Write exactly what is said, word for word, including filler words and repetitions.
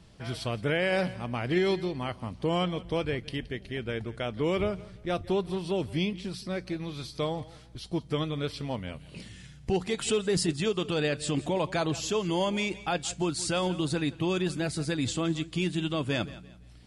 Sodré, Amarildo, Marco Antônio, toda a equipe aqui da Educadora e a todos os ouvintes, né, que nos estão escutando neste momento. Por que que o senhor decidiu, doutor Edson, colocar o seu nome à disposição dos eleitores nessas eleições de quinze de novembro?